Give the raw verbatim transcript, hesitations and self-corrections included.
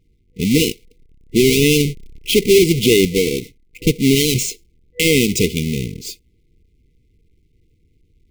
And look, here I am, triple as a jaybird, kicking ass and taking names.